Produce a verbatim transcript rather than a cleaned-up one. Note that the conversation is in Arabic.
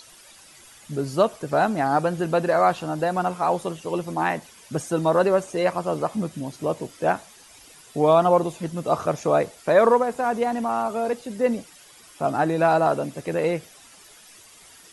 بالظبط فاهم، يعني انا بنزل بدري قوي عشان دايما الحق اوصل الشغل في ميعاد. بس المره دي بس ايه، حصل زحمه مواصلات وبتاع، وانا برضو صحيت متاخر شويه، فهي الربع ساعه دي يعني ما غيرتش الدنيا. فقام قال لي لا لا ده انت كده ايه،